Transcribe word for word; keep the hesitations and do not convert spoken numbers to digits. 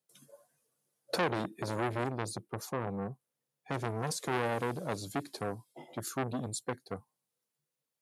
Toddy is revealed as the performer, having masqueraded as Victor to fool the inspector.